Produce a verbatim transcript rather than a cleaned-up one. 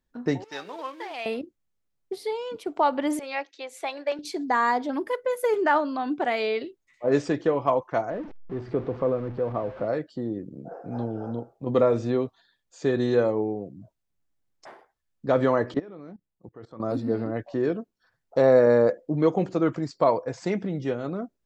Tem que ter nome. Sei. Gente, o pobrezinho aqui, sem identidade. Eu nunca pensei em dar um nome pra ele. Esse aqui é o Hawkeye. Esse que eu tô falando aqui é o Hawkeye, que no, no, no Brasil seria o Gavião Arqueiro, né? O personagem uhum. Gavião Arqueiro. É, o meu computador principal é sempre Indiana.